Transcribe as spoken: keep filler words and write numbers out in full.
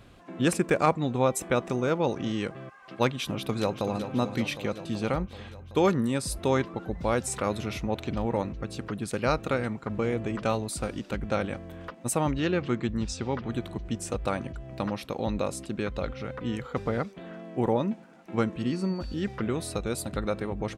Если ты апнул двадцать пятый левел и логично, что взял талант на тычки от тизера, то не стоит покупать сразу же шмотки на урон по типу Дизолятора, МКБ, Дейдалуса и так далее. На самом деле выгоднее всего будет купить Сатаник, потому что он даст тебе также и ХП, урон, вампиризм и плюс, соответственно, когда ты его будешь